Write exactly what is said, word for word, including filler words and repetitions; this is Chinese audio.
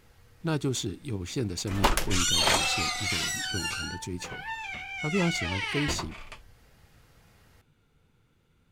那就是有限的生命不应该实现一个人永恒的追求。他非常喜欢飞行。